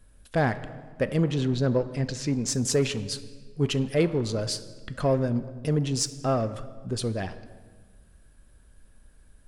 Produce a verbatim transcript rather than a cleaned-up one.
Fact that images resemble antecedent sensations, which enables us to call them images of this or that.